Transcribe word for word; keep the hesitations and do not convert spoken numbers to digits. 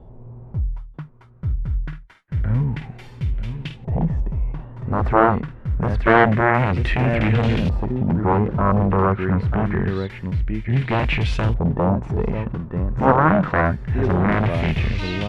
Oh, oh, tasty. That's right. That's right. During two three hundred sixty degree omnidirectional speakers, you got yourself a dance station. The Round Clock has a lot of features.